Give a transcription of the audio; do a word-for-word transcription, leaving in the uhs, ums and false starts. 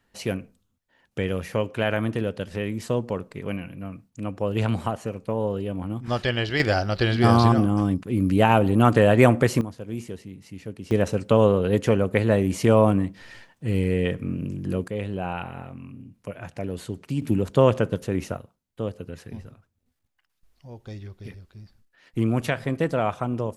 acción. Pero yo claramente lo tercerizo porque, bueno, no, no podríamos hacer todo, digamos, ¿no? No tienes vida, no tienes vida, No, si no. no, inviable, no, te daría un pésimo servicio si, si yo quisiera hacer todo. De hecho, lo que es la edición, eh, mm, lo que es la, mm, por- hasta los subtítulos, todo está tercerizado, todo está tercerizado. Ok, ok, Bien. ok. Y mucha gente trabajando